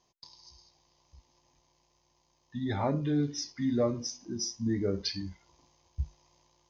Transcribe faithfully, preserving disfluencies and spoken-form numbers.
Die Handelsbilanz ist negativ.